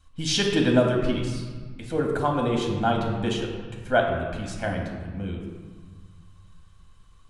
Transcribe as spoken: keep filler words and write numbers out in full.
He shifted another piece, a sort of combination knight and bishop, to threaten the piece Harrington had moved.